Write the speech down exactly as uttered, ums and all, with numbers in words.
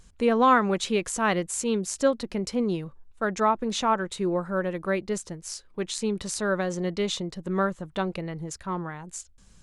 The alarm which he excited seemed still to continue, for a dropping shot or two were heard at a great distance, which seemed to serve as an addition to the mirth of Duncan and his comrades.